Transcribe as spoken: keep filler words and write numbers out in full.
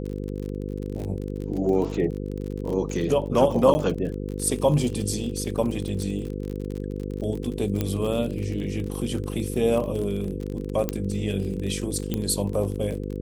Ok, ok, Donc, je donc, comprends donc, très bien. c'est comme je te dis, c'est comme je te dis, pour tous tes besoins, je, je, pr- je préfère euh, ne pas te dire des choses qui ne sont pas vraies.